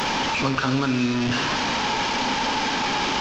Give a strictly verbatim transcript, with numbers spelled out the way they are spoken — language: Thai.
บางครั้งมัน